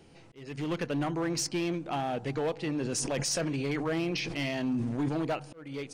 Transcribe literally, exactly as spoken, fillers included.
is if you look at the numbering scheme, uh, they go up to into this like seventy-eight range, and we've only got thirty-eight